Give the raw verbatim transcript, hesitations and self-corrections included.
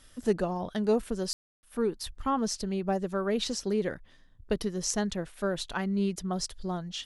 the gall and go for the fruits promised to me by the voracious leader, but to the centre first I needs must plunge.